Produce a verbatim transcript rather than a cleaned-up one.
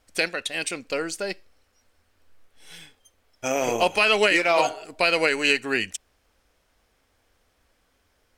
Temper Tantrum Thursday? Oh, oh by the way, you know, uh, by the way, we agreed.